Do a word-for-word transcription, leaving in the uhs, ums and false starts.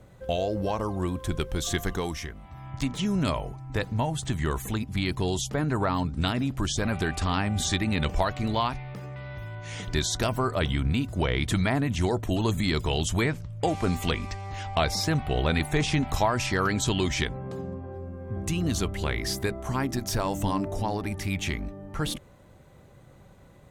all water route to the Pacific Ocean. Did you know that most of your fleet vehicles spend around ninety percent of their time sitting in a parking lot? Discover a unique way to manage your pool of vehicles with OpenFleet, a simple and efficient car-sharing solution. Dean is a place that prides itself on quality teaching, personal